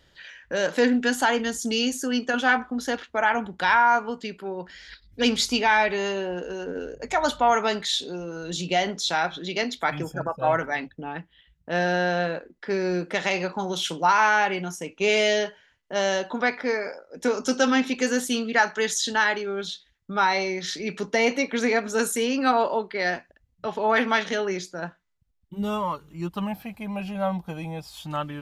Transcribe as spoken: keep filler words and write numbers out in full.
uh, fez-me pensar imenso nisso, então já me comecei a preparar um bocado, tipo, a investigar uh, uh, aquelas powerbanks uh, gigantes, sabes? Gigantes para aquilo sim, que é uma sim. powerbank, não é? Uh, que carrega com luz solar e não sei o quê. Uh, como é que tu, tu também ficas assim virado para estes cenários mais hipotéticos, digamos assim, ou, ou quê? Ou, ou és mais realista? Não, eu também fico a imaginar um bocadinho esses cenários